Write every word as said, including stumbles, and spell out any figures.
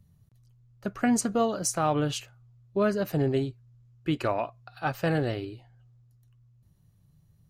The principle established was affinity begot affinity.